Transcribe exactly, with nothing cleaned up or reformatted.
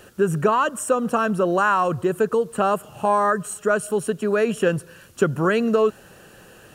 Does God sometimes allow difficult, tough, hard, stressful situations to bring those